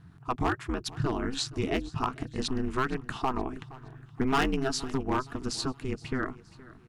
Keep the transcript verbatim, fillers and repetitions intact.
Apart from its pillars, the egg pocket is an inverted conoid, reminding us of the work of the Silky Epeira.